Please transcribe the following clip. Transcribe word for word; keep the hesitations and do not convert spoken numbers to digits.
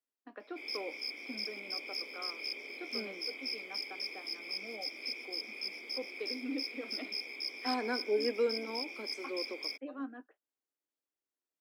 なんかちょっと新聞に載ったとかちょっとネット記事になったみたいなのも結構撮ってるんですよね。あ、なんかご自分の活動とかではなく